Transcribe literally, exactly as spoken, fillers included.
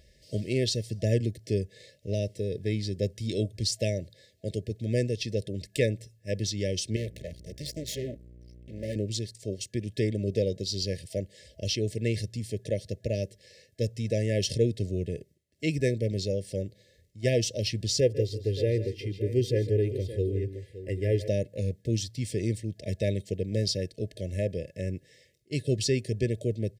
Om eerst even duidelijk te laten wezen dat die ook bestaan. Want op het moment dat je dat ontkent, hebben ze juist meer kracht. Het is niet zo, in mijn opzicht, volgens spirituele modellen, dat ze zeggen van, als je over negatieve krachten praat, dat die dan juist groter worden. Ik denk bij mezelf van, juist als je beseft dat ze er zijn, dat je je bewustzijn doorheen kan gooien en juist daar uh, positieve invloed uiteindelijk voor de mensheid op kan hebben. En ik hoop zeker binnenkort met